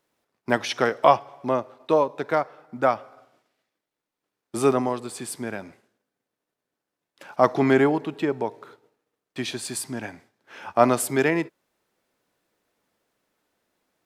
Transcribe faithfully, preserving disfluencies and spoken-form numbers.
Някой ще каже, а, ма, то така, да. За да можеш да си смирен. Ако мерилото ти е Бог, ти ще си смирен. А на смирените